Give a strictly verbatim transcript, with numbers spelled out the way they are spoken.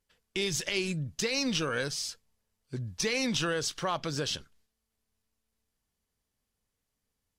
is a dangerous, dangerous proposition.